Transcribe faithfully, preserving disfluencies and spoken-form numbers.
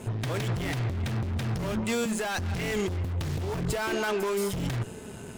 Onike, producer Amy, Ojana Ngongi.